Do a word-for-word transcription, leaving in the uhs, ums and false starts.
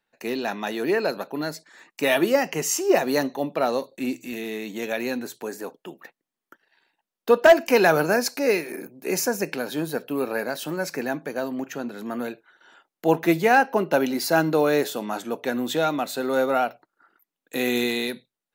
que la mayoría de las vacunas que había, que sí habían comprado y, y llegarían después de octubre. Total que la verdad es que esas declaraciones de Arturo Herrera son las que le han pegado mucho a Andrés Manuel, porque ya contabilizando eso, más lo que anunciaba Marcelo Ebrard, eh,